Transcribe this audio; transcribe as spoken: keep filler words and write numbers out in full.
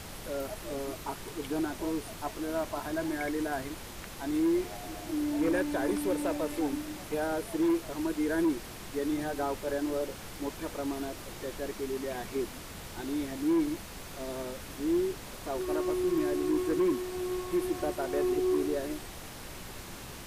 जनआक्रोश आपल्याला पाहायला मिळालेला आहे आणि गेल्या चाळीस वर्षापासून या श्री अहमद इराणी यांनी ह्या गावकऱ्यांवर मोठ्या प्रमाणात अत्याचार केलेले आहेत आणि ह्यांनी ही सावकारापासून मिळालेली जमीन ती सुद्धा ताब्यात घेतलेली आहे।